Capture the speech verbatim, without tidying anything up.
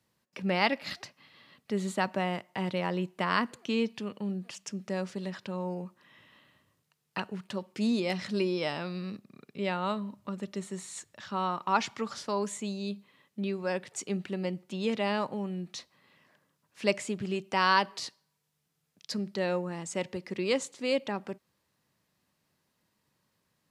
gemerkt, dass es eben eine Realität gibt und, und zum Teil vielleicht auch eine Utopie, ein bisschen, ähm, ja, oder dass es kann anspruchsvoll sein, New Work zu implementieren und Flexibilität zum Teil sehr begrüßt wird, aber